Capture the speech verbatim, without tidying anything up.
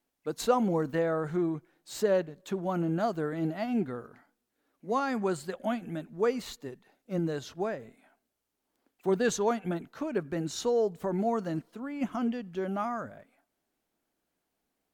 But some were there who said to one another in anger, "Why was the ointment wasted in this way? For this ointment could have been sold for more than three hundred denarii